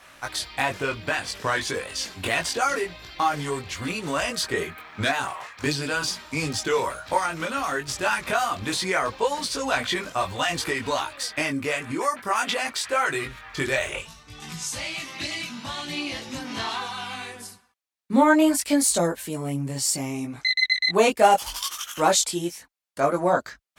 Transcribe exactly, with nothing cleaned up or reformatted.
At the best prices. Get started on your dream landscape now. Visit us in-store or on menards dot com to see our full selection of landscape blocks and get your project started today. Save big money at Menards. Mornings can start feeling the same. Wake up, brush teeth, go to work.